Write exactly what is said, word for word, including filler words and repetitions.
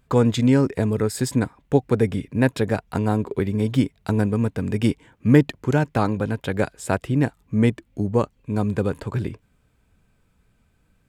ꯀꯣꯟꯖꯤꯅꯤꯌꯦꯜ ꯑꯦꯃꯣꯔꯣꯁꯤꯁꯅ ꯄꯣꯛꯄꯗꯒꯤ ꯅꯠꯇ꯭ꯔꯒ ꯑꯉꯥꯡ ꯑꯣꯏꯔꯤꯉꯩꯒꯤ ꯑꯉꯟꯕ ꯃꯇꯝꯗꯒꯤ ꯃꯤꯠ ꯄꯨꯔꯥ ꯇꯥꯡꯕ ꯅꯠꯇ꯭ꯔꯒ ꯁꯥꯊꯤꯅ ꯃꯤꯠ ꯎꯕ ꯉꯝꯗꯕ ꯊꯣꯛꯍꯜꯂꯤ꯫